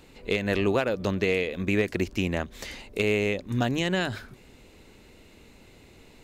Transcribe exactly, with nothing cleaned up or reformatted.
en el lugar donde vive Cristina. Eh, mañana